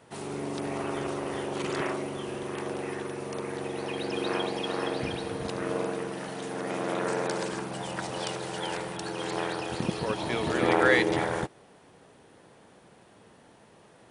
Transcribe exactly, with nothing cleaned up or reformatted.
This horse feels really great.